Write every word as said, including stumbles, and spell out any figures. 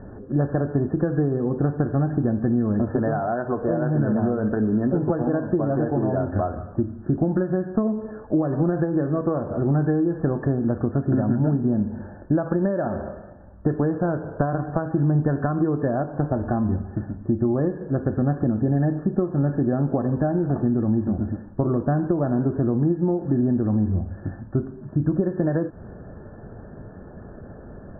las características de otras personas que ya han tenido éxito. En general, hagas lo que hagas en, en el mundo del emprendimiento. En cualquier actividad cualquier económica. Actividad, vale. si, si cumples esto, o algunas de ellas, no todas, algunas de ellas creo que las cosas irán uh-huh. muy bien. La primera, te puedes adaptar fácilmente al cambio o te adaptas al cambio. Uh-huh. Si tú ves, las personas que no tienen éxito son las que llevan cuarenta años haciendo lo mismo. Uh-huh. Por lo tanto, ganándose lo mismo, viviendo lo mismo. Uh-huh. Entonces, si tú quieres tener éxito,